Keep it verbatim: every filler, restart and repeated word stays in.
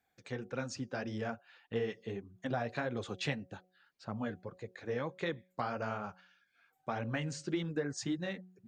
que él transitaría eh, eh, en la década de los ochenta, Samuel, porque creo que para, para el mainstream del cine